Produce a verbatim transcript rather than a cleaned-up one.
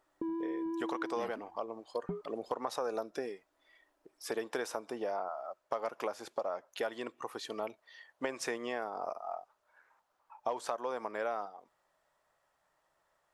Eh, yo creo que todavía no. A lo mejor, a lo mejor más adelante sería interesante ya pagar clases para que alguien profesional me enseñe a, a usarlo de manera